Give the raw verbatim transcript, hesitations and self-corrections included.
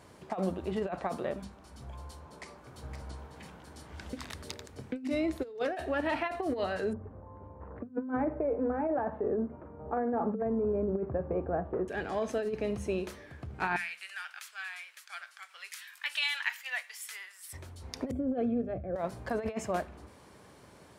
probably issues a problem. Okay, so what what had happened was my my lashes are not blending in with the fake lashes, and also as you can see, I did not apply the product properly. Again, I feel like this is this is a user error, because I guess what?